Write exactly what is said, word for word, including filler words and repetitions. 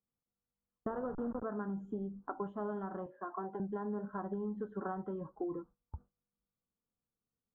largo tiempo permanecí, apoyado en la reja, contemplando el jardín susurrante y oscuro.